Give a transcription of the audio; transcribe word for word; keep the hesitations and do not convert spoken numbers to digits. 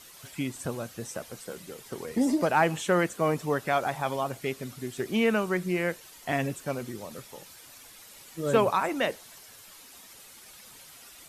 refuse to let this episode go to waste. But I'm sure it's going to work out. I have a lot of faith in producer Ian over here, and it's going to be wonderful. Good. So I met